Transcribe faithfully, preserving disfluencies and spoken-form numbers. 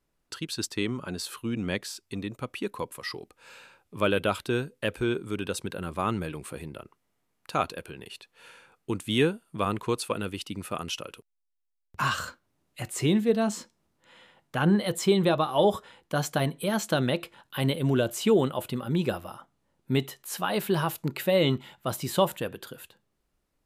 Betriebssystem eines frühen Macs in den Papierkorb verschob, weil er dachte, Apple würde das mit einer Warnmeldung verhindern. Tat Apple nicht. Und wir waren kurz vor einer wichtigen Veranstaltung. Ach, erzählen wir das? Dann erzählen wir aber auch, dass dein erster Mac eine Emulation auf dem Amiga war. Mit zweifelhaften Quellen, was die Software betrifft.